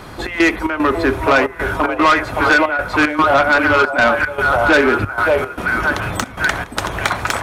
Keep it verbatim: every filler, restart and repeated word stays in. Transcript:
year commemorative plate, and we'd like to present that to uh, Andy Ellis now. David.